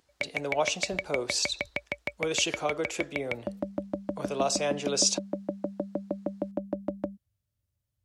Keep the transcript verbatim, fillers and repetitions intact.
in the Washington Post, or the Chicago Tribune, or the Los Angeles Times.